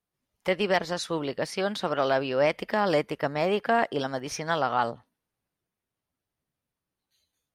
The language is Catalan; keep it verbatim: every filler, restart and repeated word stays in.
Té diverses publicacions sobre la bioètica, l'ètica mèdica i la medicina legal.